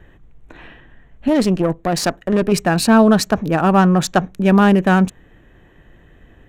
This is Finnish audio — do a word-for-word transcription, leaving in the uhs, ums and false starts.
Helsinki-oppaissa löpistään saunasta ja avannosta ja mainitaan